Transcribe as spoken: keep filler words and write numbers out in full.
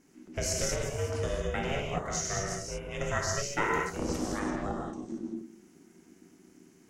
The students include many orchestras, university faculties around the world.